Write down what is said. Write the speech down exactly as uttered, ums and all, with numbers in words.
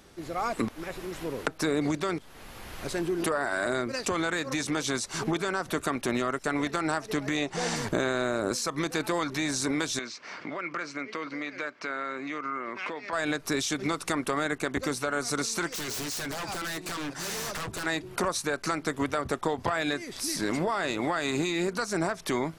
But we don't to uh, tolerate these measures. We don't have to come to New York, and we don't have to be uh, submitted to all these measures. One president told me that uh, your co-pilot should not come to America because there is restrictions. He said, how can I come, how can I cross the Atlantic without a co-pilot? Why? Why? He, he doesn't have to.